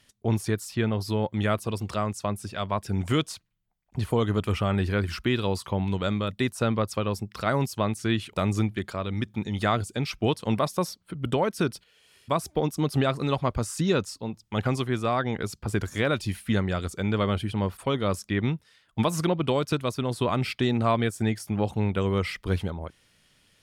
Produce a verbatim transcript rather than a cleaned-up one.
uns jetzt hier noch so im Jahr zwanzig dreiundzwanzig erwarten wird. Die Folge wird wahrscheinlich relativ spät rauskommen, November, Dezember zwanzig dreiundzwanzig. Dann sind wir gerade mitten im Jahresendspurt. Und was das bedeutet, was bei uns immer zum Jahresende nochmal passiert, und man kann so viel sagen, es passiert relativ viel am Jahresende, weil wir natürlich nochmal Vollgas geben. Und was es genau bedeutet, was wir noch so anstehen haben jetzt in den nächsten Wochen, darüber sprechen wir mal heute.